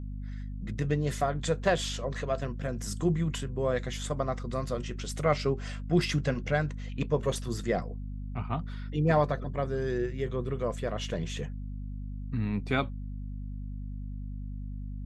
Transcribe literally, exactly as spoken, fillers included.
Gdyby nie fakt, że też on chyba ten pręt zgubił, czy była jakaś osoba nadchodząca, on się przestraszył, puścił ten pręt i po prostu zwiał. Aha. I miała tak naprawdę jego druga ofiara szczęście. To ja